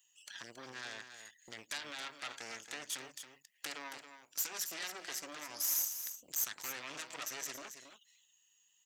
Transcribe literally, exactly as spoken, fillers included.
alguna ventana, parte del techo, pero ¿sabes qué? Algo que sí nos sacó de onda, por así decirlo,